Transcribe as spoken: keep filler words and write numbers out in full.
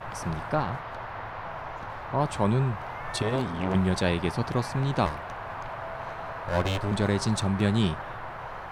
맞습니까? 아, 저는 제 이혼 여자에게서 들었습니다. 어리둥절해진 전변이